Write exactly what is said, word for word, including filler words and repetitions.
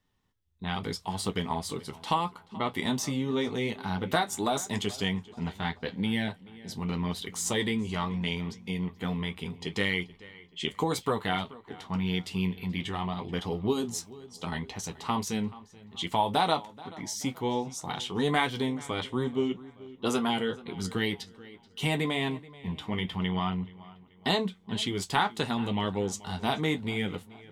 Now, there's also been all sorts of talk about the M C U lately, uh, but that's less interesting than the fact that Mia is one of the most exciting young names in filmmaking today. She, of course, broke out the twenty eighteen indie drama Little Woods, starring Tessa Thompson, and she followed that up with the sequel slash reimagining slash reboot. Doesn't matter, it was great. Candyman in twenty twenty-one. And when she was tapped to helm the Marvels, uh, that made Mia the